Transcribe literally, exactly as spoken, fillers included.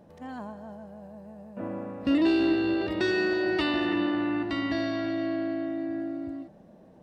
dark.